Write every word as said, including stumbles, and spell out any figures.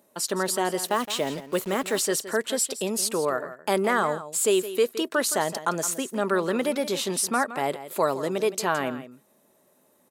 Customer satisfaction with mattresses purchased in-store. And now, save fifty percent on the Sleep Number Limited Edition Smart Bed for a limited time.